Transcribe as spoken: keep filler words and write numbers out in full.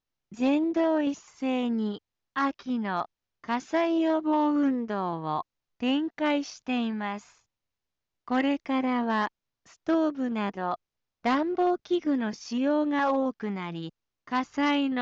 全道一斉に秋の火災予防運動を展開しています。これからはストーブなど暖房器具の使用が多くなり、火災の